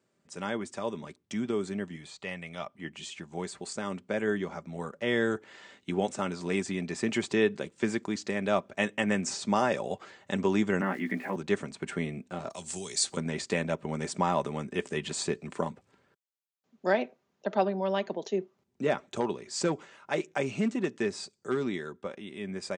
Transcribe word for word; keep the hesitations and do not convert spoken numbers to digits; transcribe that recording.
And I always tell them, like, do those interviews standing up. You're just, your voice will sound better. You'll have more air. You won't sound as lazy and disinterested. Like, physically stand up and, and then smile. And believe it or not, you can tell the difference between uh, a voice when they stand up and when they smile than when if they just sit and frump. Right. They're probably more likable too. Yeah, totally. So I, I hinted at this earlier, but in this